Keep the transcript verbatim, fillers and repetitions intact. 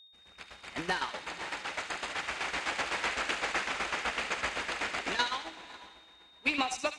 And now, now we must look